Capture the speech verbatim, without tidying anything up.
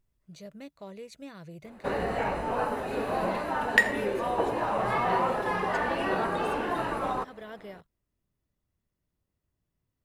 जब मैं कॉलेज में आवेदन कर रहा था तो इंटरव्यू के लिए मुझे घबरा गया।